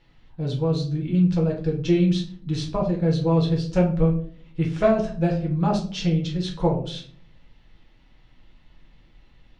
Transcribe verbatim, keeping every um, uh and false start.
As was the intellect of James, despotic as was his temper, he felt that he must change his course.